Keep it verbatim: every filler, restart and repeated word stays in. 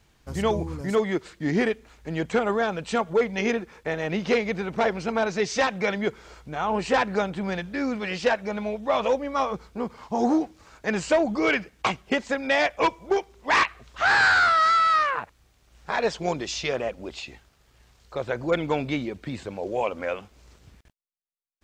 That's you know, cool. you know, you you hit it and you turn around and chump waiting to hit it, and, and he can't get to the pipe, and somebody say shotgun him. You now I don't shotgun too many dudes, but you shotgun them old brothers. Open your mouth, oh, and it's so good it hits him there. Up, whoop, right. Ah! I just wanted to share that with you, cause I wasn't gonna give you a piece of my watermelon.